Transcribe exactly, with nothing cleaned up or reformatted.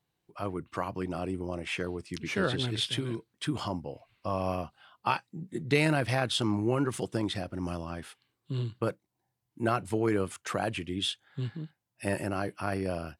I would probably not even want to share with you because sure, it's, it's too it. too humble. Uh, I, Dan, I've had some wonderful things happen in my life, mm. but not void of tragedies. Mm-hmm. And, and I, I, uh,